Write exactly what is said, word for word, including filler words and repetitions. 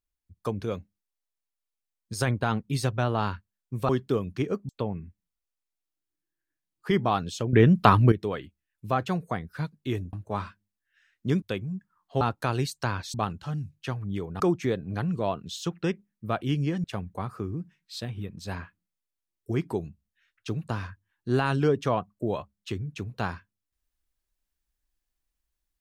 Công thương. Danh tàng Isabella và hồi tưởng ký ức tồn. Khi bạn sống đến tám mươi tuổi và trong khoảnh khắc yên năm qua, những tính Hoa Calista bản thân trong nhiều năm, câu chuyện ngắn gọn, xúc tích và ý nghĩa trong quá khứ sẽ hiện ra. Cuối cùng, chúng ta là lựa chọn của chính chúng ta.